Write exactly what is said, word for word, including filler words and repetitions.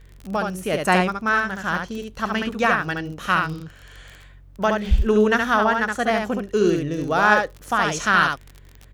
บอลเสียใจมากๆนะคะที่ทำให้ทุกอย่างมันพังบอลรู้นะคะว่านักแสดงคนอื่นหรือว่าฝ่ายฉาก